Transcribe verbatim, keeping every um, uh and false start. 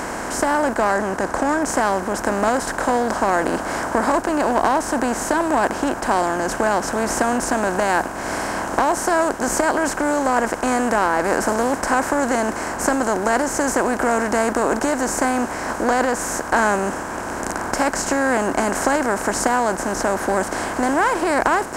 Salad garden, the corn salad was the most cold hardy. We're hoping it will also be somewhat heat tolerant as well, so we've sown some of that. Also, the settlers grew a lot of endive. It was a little tougher than some of the lettuces that we grow today, but would give the same lettuce um, texture and, and flavor for salads and so forth. And then right here, I've